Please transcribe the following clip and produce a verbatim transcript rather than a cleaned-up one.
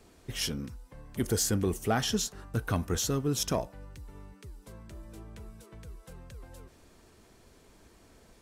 If the symbol flashes, the compressor will stop.